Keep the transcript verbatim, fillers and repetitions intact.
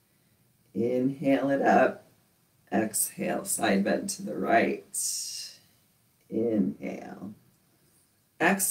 Inhale it up. Exhale, side bend to the right. Inhale. Exhale.